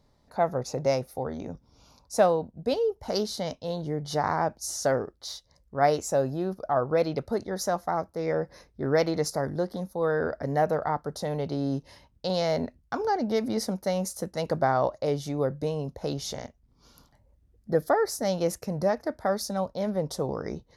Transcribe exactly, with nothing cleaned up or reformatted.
cover today for you. So being patient in your job search, right? So you are ready to put yourself out there. You're ready to start looking for another opportunity. And I'm going to give you some things to think about as you are being patient. The first thing is conduct a personal inventory.